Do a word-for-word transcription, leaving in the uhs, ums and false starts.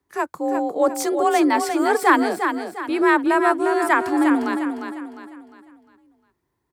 खाखौ अरजों गलायना सोर जानो? बे माब्लाबाबो जाथावनाय नङा।